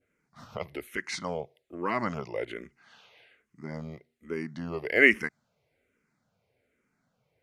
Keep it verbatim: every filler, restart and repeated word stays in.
of the fictional Robin Hood legend than they do of anything